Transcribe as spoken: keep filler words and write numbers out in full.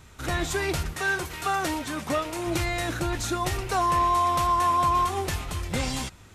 海水奔放着狂野和冲动。